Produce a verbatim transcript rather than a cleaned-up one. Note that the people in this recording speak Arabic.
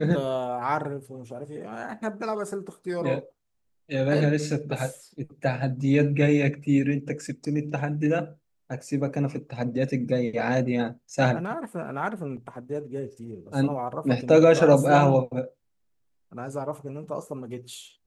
ده عرف ومش عارف ايه، احنا بنلعب اسئله يا اختيارات يا باشا، عادي لسه التحد... بس. التحديات جاية كتير. انت كسبتني التحدي ده، هكسبك انا في التحديات الجاية عادي يعني، سهل. انا عارف انا عارف ان التحديات جايه كتير، بس انا انا بعرفك ان محتاج انت اشرب اصلا. قهوة بقى. انا عايز اعرفك ان انت اصلا ما جيتش.